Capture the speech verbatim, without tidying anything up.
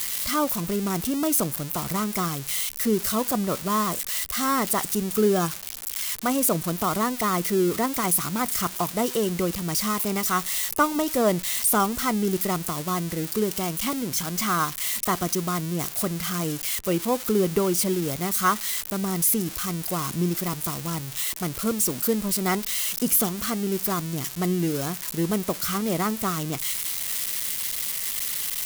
เท่าของปริมาณที่ไม่ส่งผลต่อร่างกายคือเขากำหนดว่าถ้าจะกินเกลือไม่ให้ส่งผลต่อร่างกายคือร่างกายสามารถขับออกได้เองโดยธรรมชาติเนี่ยนะคะต้องไม่เกิน สองพัน มิลลิกรัมต่อวันหรือเกลือแกงแค่หนึ่งช้อนชาแต่ปัจจุบันเนี่ยคนไทยบริโภคเกลือโดยเฉลี่ยนะคะประมาณ สี่พัน กว่ามิลลิกรัมต่อวันมันเพิ่มสูงขึ้นเพราะฉะนั้นอีก สองพัน มิลลิกรัมเนี่ยมันเหลือหรือมันตกค้างในร่างกายเนี่ย